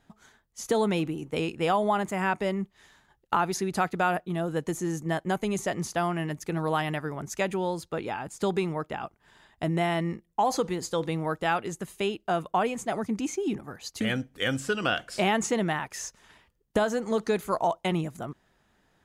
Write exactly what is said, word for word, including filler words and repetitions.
Still a maybe. They they all want it to happen. Obviously, we talked about, you know, that this is not, nothing is set in stone and it's going to rely on everyone's schedules. But yeah, it's still being worked out. And then also be, still being worked out is the fate of Audience Network and D C Universe. Two, and and Cinemax. And Cinemax. Doesn't look good for all, any of them.